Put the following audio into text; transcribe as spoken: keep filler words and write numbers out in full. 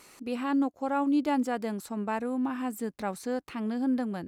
बेहा न'खराव निदान जादों सम्बारू माहाजोत्रावसो थांनो होन्दोंमोन.